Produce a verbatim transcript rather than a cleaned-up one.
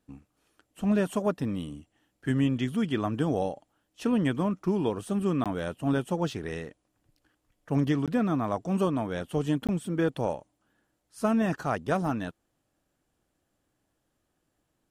총례 속바티니 표민 직수기 람denwo 실론여돈 둘로 선수나외 총례 속바시래 종기루데나나라 공조나외 소진 통순배토 산에카 야산에